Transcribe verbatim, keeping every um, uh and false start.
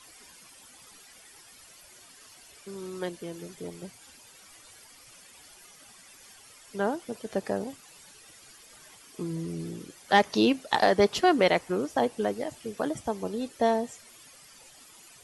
Mm, entiendo, entiendo. ¿No? ¿No te ha tocado? Mm, aquí, ah, de hecho, en Veracruz hay playas que igual están bonitas.